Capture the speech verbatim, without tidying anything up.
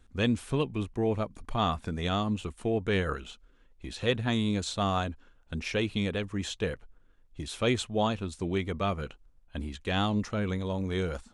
Then Philip was brought up the path in the arms of four bearers, his head hanging aside and shaking at every step, his face white as the wig above it, and his gown trailing along the earth.